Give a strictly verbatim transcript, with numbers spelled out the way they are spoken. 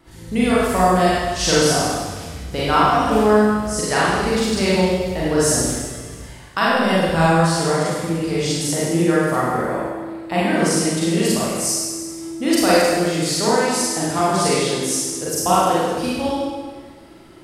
New York Pharmanet shows up. They knock on the door, sit down at the kitchen table, and listen. I'm Amanda Powers, Director of Communications at New York Farm Bureau, and you're listening to News Bites. News Bites brings you stories and conversations that spotlight the people,